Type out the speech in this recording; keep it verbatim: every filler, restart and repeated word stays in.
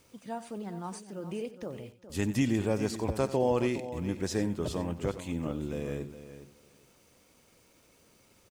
Microfoni al nostro direttore. Gentili radioascoltatori, mi presento, sono Gioacchino. Le...